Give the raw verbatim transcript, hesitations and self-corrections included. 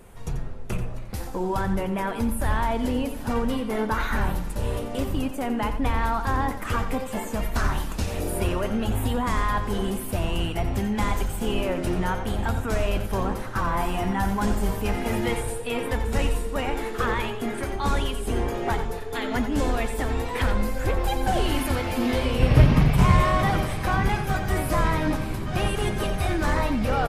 Wander now inside, leave Ponyville behind. If you turn back now, a cockatrice you'll find. Say what makes you happy, say that the magic's here. Do not be afraid, for I am not one to fear. Cause this is the place where I can trip all you see. But I want more, so come pretty please with me. With Kato, carnival design, baby get in line. You're